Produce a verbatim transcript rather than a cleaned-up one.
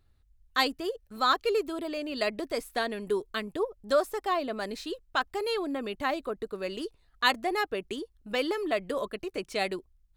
అయితే వాకిలి దూరలేని లడ్డు తెస్తానుండు అంటూ దోసకాయల మనిషి పక్కనే ఉన్న మిఠాయి కొట్టుకు వెళ్ళి అర్దణా పెట్టి బెల్లం లడ్డు ఒకటి తెచ్చాడు.